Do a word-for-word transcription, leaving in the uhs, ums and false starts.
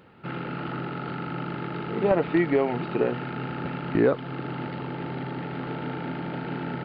We got a few good ones today. Yep.